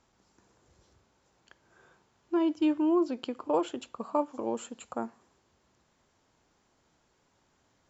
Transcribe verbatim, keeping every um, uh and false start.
найди в музыке крошечка хаврошечка